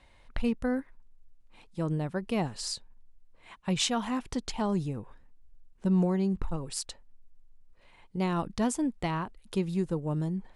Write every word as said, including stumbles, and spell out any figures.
Paper? You'll never guess. I shall have to tell you. The Morning Post. Now, doesn't that give you the woman?